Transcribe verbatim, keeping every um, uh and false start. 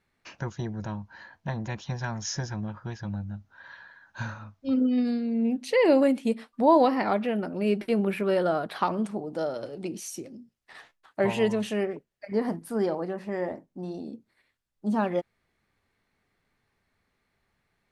都飞不到，那你在天上吃什么喝什么呢？嗯，这个问题，不过我想要这个能力，并不是为了长途的旅行，而是就哦，是感觉很自由，就是你，你想人。